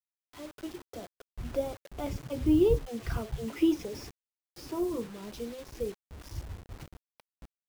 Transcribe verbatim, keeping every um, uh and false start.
had predicted that as aggregate income increases, so will marginal savings.